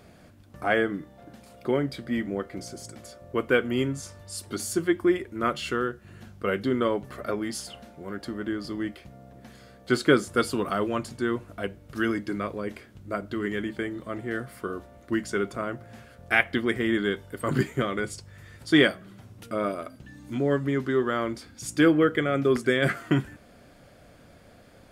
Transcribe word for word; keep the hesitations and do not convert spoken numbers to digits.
I am going to be more consistent. What that means specifically, not sure, but I do know at least one or two videos a week. Just because that's what I want to do. I really did not like not doing anything on here for weeks at a time. Actively hated it, if I'm being honest. So yeah, uh, more of me will be around. Still working on those damn